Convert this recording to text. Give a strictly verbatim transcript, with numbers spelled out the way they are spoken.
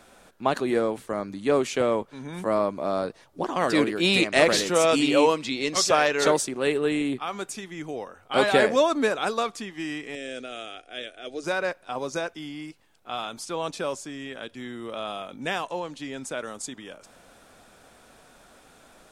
Michael Yo from the Yo Show, mm-hmm. from uh, what are Dude, your E damn Extra, credits? the E, O M G Insider, okay. Chelsea Lately. I'm a T V whore. Okay. I, I will admit I love T V, and uh, I, I was at a, I was at E. Uh, I'm still on Chelsea. I do uh, now O M G Insider on C B S.